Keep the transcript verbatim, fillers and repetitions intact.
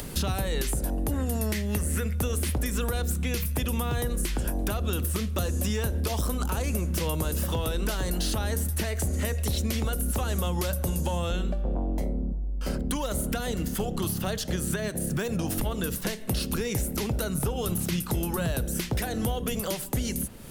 Scheiß. Uh, sind es diese Rap-Skills, die du meinst? Doubles sind bei dir doch ein Eigentor, mein Freund. Deinen Scheiß-Text hätte ich niemals zweimal rappen wollen. Du hast deinen Fokus falsch gesetzt, wenn du von Effekten sprichst und dann so ins Mikro rappst. Kein Mobbing auf Beats,